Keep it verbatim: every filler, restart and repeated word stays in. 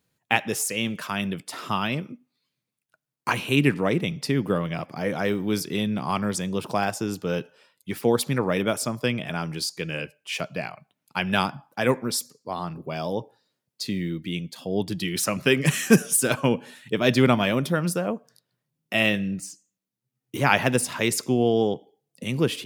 at the same kind of time, I hated writing too growing up. I, I was in honors English classes, but you force me to write about something and I'm just going to shut down. I'm not, I don't respond well to being told to do something. So if I do it on my own terms though, and yeah, I had this high school English